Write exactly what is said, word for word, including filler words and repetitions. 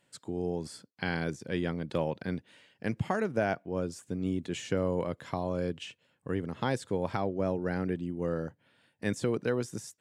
schools as a young adult. And and part of that was the need to show a college or even a high school how well-rounded you were. And so there was this